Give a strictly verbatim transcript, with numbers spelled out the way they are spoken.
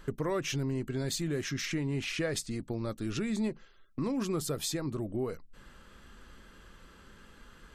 прочными и приносили ощущение счастья и полноты жизни, нужно совсем другое.